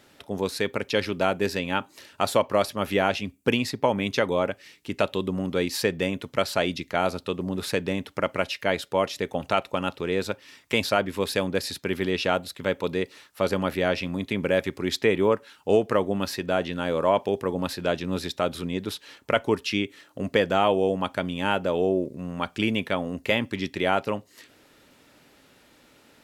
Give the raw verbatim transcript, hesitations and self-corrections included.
com você para te ajudar a desenhar a sua próxima viagem, principalmente agora que está todo mundo aí sedento para sair de casa, todo mundo sedento para praticar esporte, ter contato com a natureza. Quem sabe você é um desses privilegiados que vai poder fazer uma viagem muito em breve para o exterior ou para alguma cidade na Europa ou para alguma cidade nos Estados Unidos para curtir um pedal ou uma caminhada ou uma clínica, um camp de triatlon.